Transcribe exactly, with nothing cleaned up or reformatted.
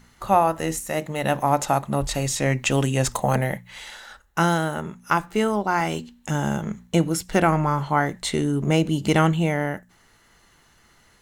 call this segment of All Talk No Chaser Julia's Corner. Um, I feel like um, it was put on my heart to maybe get on here